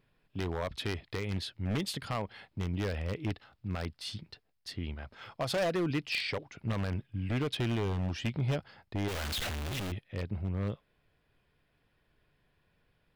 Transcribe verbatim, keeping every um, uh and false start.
lever op til dagens mindste krav, nemlig at have et maritimt tema. Og så er det jo lidt sjovt, når man lytter til øh, musikken her. Det er skrevet i atten hundrede